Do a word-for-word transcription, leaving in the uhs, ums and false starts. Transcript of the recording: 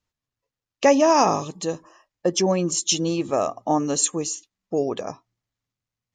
Gaillarde adjoins Geneva on the Swiss border.